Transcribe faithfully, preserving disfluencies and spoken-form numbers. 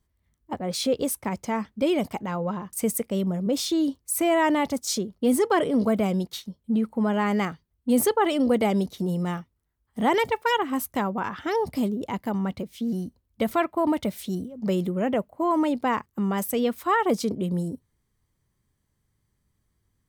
A ƙarshe iska ta daina kaɗawa sai suka yi murmushi sai rana ta ce, yanzu bari in gwada miki, ni kuma rana, yanzu bari in gwada miki nema. Rana ta fara haskawa a hankali akan matafiyi. Da farko matafiyi bai lura da komai ba, amma sai ya fara jin ɗumi.